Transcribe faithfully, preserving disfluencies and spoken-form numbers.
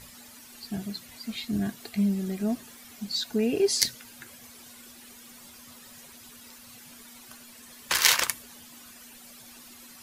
So I'll just position that in the middle and squeeze.